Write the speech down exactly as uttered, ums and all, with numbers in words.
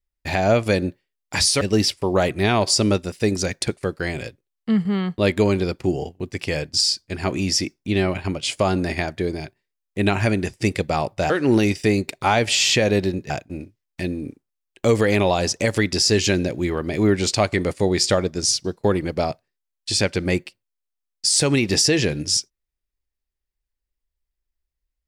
have. And I certainly, at least for right now, some of the things I took for granted, mm-hmm. like going to the pool with the kids and how easy, you know, and how much fun they have doing that and not having to think about that. I certainly think I've shedded and, and, and overanalyze every decision that we were making. We were just talking before we started this recording about just have to make so many decisions.